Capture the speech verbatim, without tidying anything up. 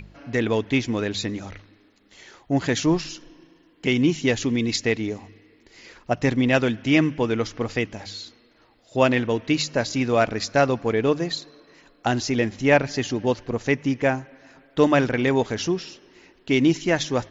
del bautismo del Señor. Un Jesús que inicia su ministerio. Ha terminado el tiempo de los profetas. Juan el Bautista ha sido arrestado por Herodes. Al silenciarse su voz profética, toma el relevo Jesús, que inicia su actividad